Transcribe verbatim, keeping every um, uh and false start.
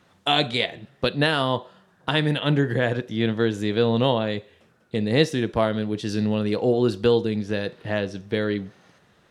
again. But now I'm an undergrad at the University of Illinois in the history department, which is in one of the oldest buildings that has very